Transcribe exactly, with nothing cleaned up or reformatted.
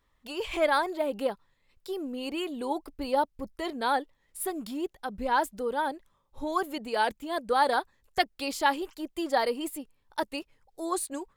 ਕੇ ਹੈਰਾਨ ਰਹਿ ਗਿਆ ਕੀ ਮੇਰੇ ਲੋਕਪ੍ਰਿਆ ਪੁੱਤਰ ਨਾਲ ਸੰਗੀਤ ਅਭਿਆਸ ਦੌਰਾਨ ਹੋਰ ਵਿਦਿਆਰਥੀਆਂ ਦੁਆਰਾ ਧੱਕੇਸ਼ਾਹੀ ਕੀਤੀ ਜਾ ਰਹੀ ਸੀ ਅਤੇ ਉਸ ਨੂੰ